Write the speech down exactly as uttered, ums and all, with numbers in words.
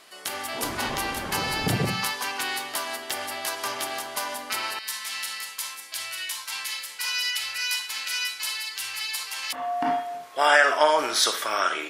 While on safari,